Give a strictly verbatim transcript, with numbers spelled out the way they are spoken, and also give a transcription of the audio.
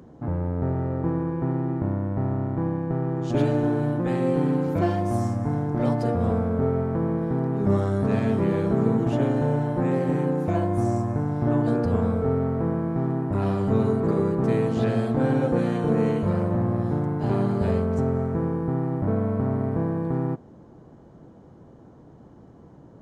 Je m'efface lentement, loin derrière vous, je m'efface lentement. À vos côtés, j'aimerais réapparaître.